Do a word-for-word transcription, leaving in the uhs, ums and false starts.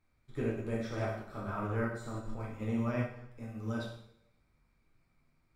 is going to eventually have to come out of there at some point anyway, unless